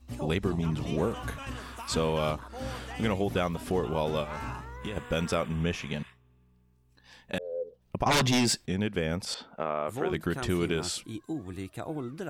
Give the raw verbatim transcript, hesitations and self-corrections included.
labor means work. So uh, I'm going to hold down the fort while uh, yeah, Ben's out in Michigan. And apologies in advance uh, for the gratuitous